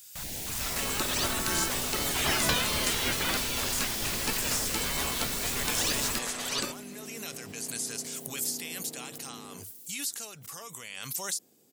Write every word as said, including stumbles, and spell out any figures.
One million other businesses with Stamps dot com. Use code PROGRAM for